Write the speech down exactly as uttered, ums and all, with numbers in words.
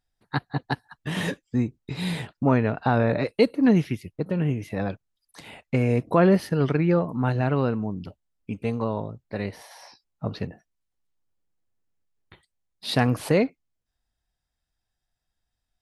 Sí. Bueno, a ver, eh, este no es difícil, este no es difícil. A ver, eh, ¿cuál es el río más largo del mundo? Y tengo tres opciones. Yangtze,